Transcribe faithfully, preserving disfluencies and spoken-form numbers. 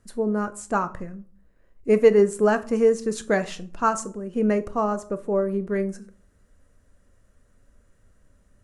will not stop him. If it is left to his discretion, possibly he may pause before he brings